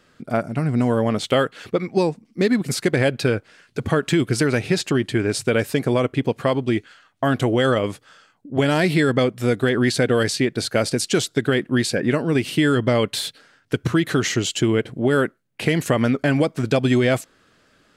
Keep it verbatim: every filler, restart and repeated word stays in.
I don't even know where I want to start, but well, maybe we can skip ahead to, to part two, because there's a history to this that I think a lot of people probably aren't aware of. When I hear about the Great Reset or I see it discussed, it's just the Great Reset. You don't really hear about the precursors to it, where it came from, and, and what the W E F